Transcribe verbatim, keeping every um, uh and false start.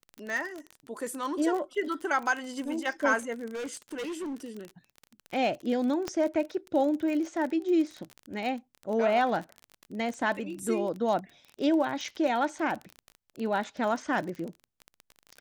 né? Porque senão não tinha eu... tido o trabalho de dividir a casa e ia viver os três juntos, né? É, e eu não sei até que ponto ele sabe disso, né? Ou ah, ela, né, sabe sim, sim. do, do óbvio. Eu acho que ela sabe. Eu acho que ela sabe, viu?